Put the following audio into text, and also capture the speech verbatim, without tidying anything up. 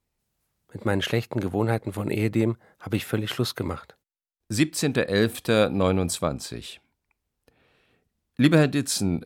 Mit meinen schlechten Gewohnheiten von ehedem habe ich völlig Schluss gemacht. siebzehnter elfter neunundzwanzig. Lieber Herr Ditzen,